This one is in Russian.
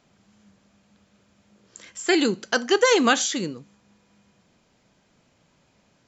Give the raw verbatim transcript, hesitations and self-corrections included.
салют отгадай машину